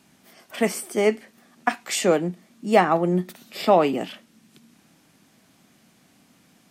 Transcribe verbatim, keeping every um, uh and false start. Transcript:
Rhithdyb, acsiwn, iawn, lloer.